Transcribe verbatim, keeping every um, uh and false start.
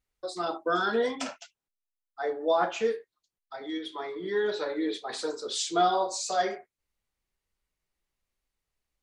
it's not burning. I watch it. I use my ears. I use my sense of smell, sight.